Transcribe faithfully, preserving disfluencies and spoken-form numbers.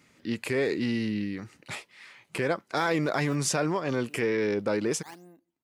¿Y qué? ¿Y qué era? Ah, hay, hay un salmo en el que David le dice